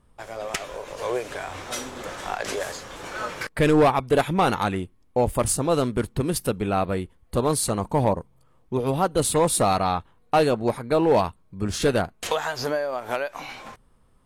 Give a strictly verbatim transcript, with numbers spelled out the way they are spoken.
kani waa Cabdiraxmaan Cali oo farsamadan birtumista bilaabay toban sano ka hor wuxuu hadda soo saaraa agab waxgal u ah bulshada waxaan sameeyaa kale